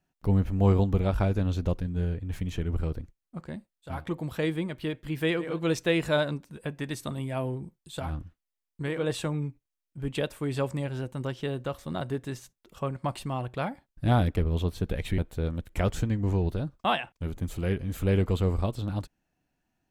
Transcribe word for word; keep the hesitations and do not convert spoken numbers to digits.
kom je op een mooi rond bedrag uit en dan zit dat in de, in de financiële begroting. Oké, okay. Zakelijke omgeving. Heb je privé ook, ook wel eens tegen, en dit is dan in jouw zaak, ja. Ben je wel eens zo'n budget voor jezelf neergezet en dat je dacht van, nou, dit is gewoon het maximale klaar? Ja, ik heb wel eens wat zitten extra met, uh, met crowdfunding bijvoorbeeld, hè. Oh ja. Daar hebben we het in het verleden, in het verleden ook al eens over gehad. Dat is een aantal